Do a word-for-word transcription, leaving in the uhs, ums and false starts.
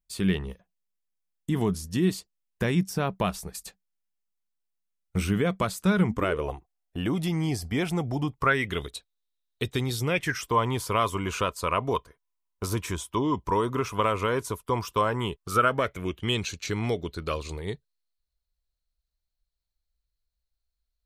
селения. И вот здесь таится опасность. Живя по старым правилам, люди неизбежно будут проигрывать. Это не значит, что они сразу лишатся работы. Зачастую проигрыш выражается в том, что они зарабатывают меньше, чем могут и должны,